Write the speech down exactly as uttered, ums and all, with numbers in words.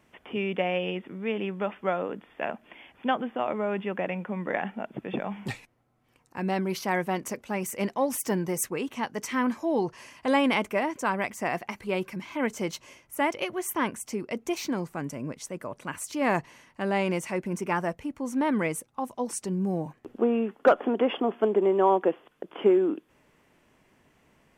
two days, really rough roads. So it's not the sort of roads you'll get in Cumbria, that's for sure. A Memory Share event took place in Alston this week at the Town Hall. Elaine Edgar, Director of Epiacum Heritage, said it was thanks to additional funding which they got last year. Elaine is hoping to gather people's memories of Alston Moor. We got some additional funding in August to